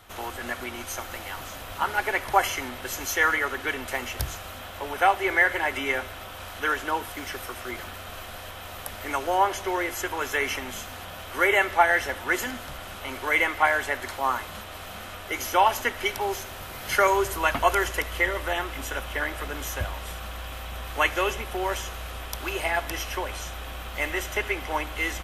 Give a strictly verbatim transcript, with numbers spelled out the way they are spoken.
and that we need something else. I'm not going to question the sincerity or the good intentions, but without the American idea, there is no future for freedom. In the long story of civilizations, great empires have risen and great empires have declined. Exhausted peoples chose to let others take care of them instead of caring for themselves. Like those before us, we have this choice, and this tipping point is